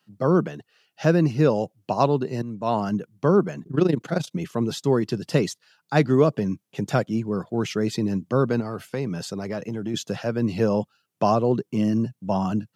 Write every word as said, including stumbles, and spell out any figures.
bourbon, Heaven Hill Bottled in Bond bourbon. It really impressed me from the story to the taste. I grew up in Kentucky where horse racing and bourbon are famous, and I got introduced to Heaven Hill Bottled in Bond